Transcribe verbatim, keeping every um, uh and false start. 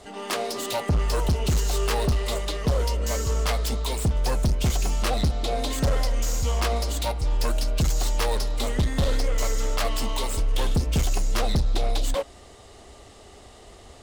Stop the purple, just to start it up. I took off the purple just to warm it. Stop the purple, just to start it up. I took off the purple just to warm it.